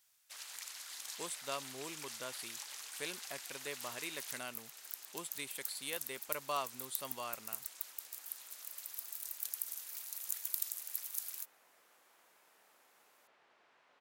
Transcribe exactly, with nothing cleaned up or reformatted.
ਉਸ ਦਾ ਮੂਲ ਮੁੱਦਾ ਸੀ ਫਿਲਮ ਐਕਟਰ ਦੇ ਬਾਹਰੀ ਲੱਛਣਾਂ ਨੂੰ, ਉਸ ਦੀ ਸ਼ਖਸੀਅਤ ਦੇ ਪ੍ਰਭਾਵ ਨੂੰ ਸੰਵਾਰਨਾ.